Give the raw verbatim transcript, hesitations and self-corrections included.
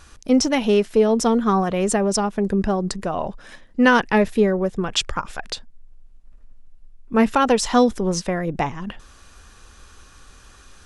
Into the hayfields on holidays I was often compelled to go, not, I fear, with much profit. My father's health was very bad.